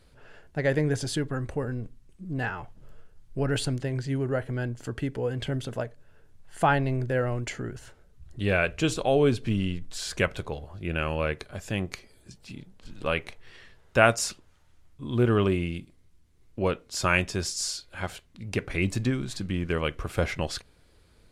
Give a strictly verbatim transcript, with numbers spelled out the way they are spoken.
Like, I think this is super important now. What are some things you would recommend for people in terms of like finding their own truth? Yeah, just always be skeptical, you know, like I think like that's literally what scientists have to get paid to do, is to be their like professional